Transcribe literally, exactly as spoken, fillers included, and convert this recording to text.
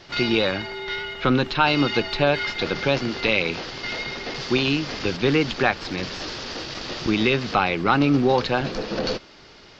to year, from the time of the Turks to the present day, we, the village blacksmiths, we live by running water